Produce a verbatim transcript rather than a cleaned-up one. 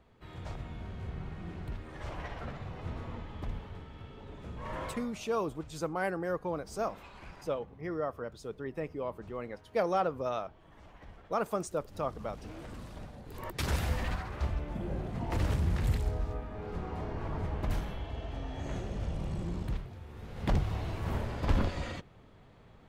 Two shows, which is a minor miracle in itself. So here we are for episode three. Thank you all for joining us. We got a lot of uh, a lot of fun stuff to talk about today.